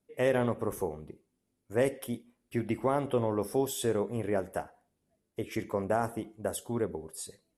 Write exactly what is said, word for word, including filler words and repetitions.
Erano profondi, vecchi più di quanto non lo fossero in realtà, e circondati da scure borse.